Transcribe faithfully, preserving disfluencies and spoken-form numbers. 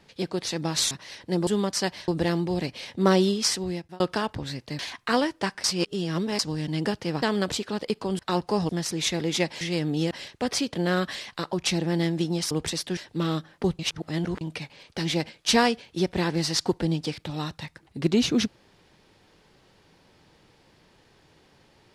jako třeba nebo zumace brambory, mají svoje velká pozitiva, ale tak si i máme svoje negativa. Tam například i konzum alkohol. Jsme slyšeli, že je mír, patří tná a o červeném víně slovo, přestože má potěžbu endorfinky. Takže čaj je právě ze skupiny těchto látek. Když už